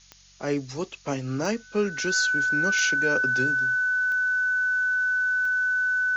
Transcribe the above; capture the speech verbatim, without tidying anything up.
I bought pineapple juice with no sugar added.